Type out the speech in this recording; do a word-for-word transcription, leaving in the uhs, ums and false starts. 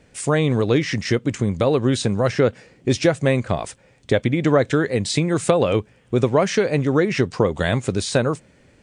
fraying relationship between Belarus and Russia is Jeff Mankoff, Deputy Director and Senior Fellow with the Russia and Eurasia Program for the Center